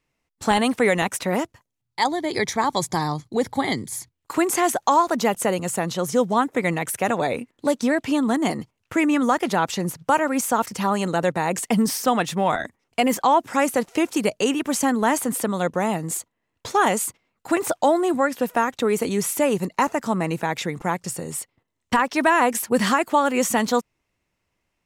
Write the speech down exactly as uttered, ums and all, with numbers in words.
Planning for your next trip? Elevate your travel style with Quince. Quince has all the jet-setting essentials you'll want for your next getaway, like European linen, premium luggage options, buttery soft Italian leather bags, and so much more. And is all priced at fifty to eighty percent less than similar brands. Plus, Quince only works with factories that use safe and ethical manufacturing practices. Pack your bags with high-quality essentials.